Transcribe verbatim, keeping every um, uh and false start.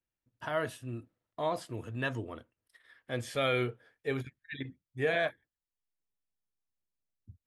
Paris and Arsenal had never won it. And so it was really, yeah,